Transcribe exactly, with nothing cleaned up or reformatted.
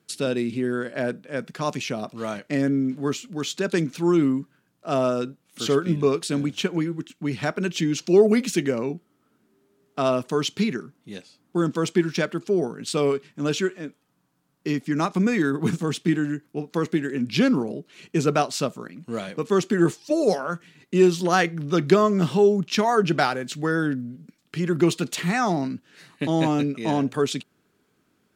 study here at, at the coffee shop. Right. And we're we're stepping through uh, certain Peter. books, and yeah. we ch- we we happened to choose four weeks ago uh, First Peter. Yes. We're in First Peter chapter four. And so unless you're if you're not familiar with First Peter, well, First Peter in general is about suffering. Right. But First Peter four is like the gung-ho charge about it. It's where Peter goes to town on yeah. on persecution.